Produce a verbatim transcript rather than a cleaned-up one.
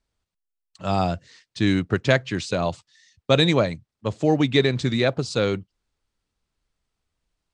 uh, to protect yourself. But anyway, before we get into the episode,